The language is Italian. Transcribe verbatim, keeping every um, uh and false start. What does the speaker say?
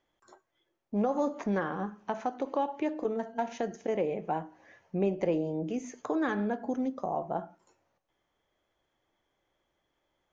Novotná ha fatto coppia con Natasha Zvereva, mentre Hingis con Anna Kurnikova.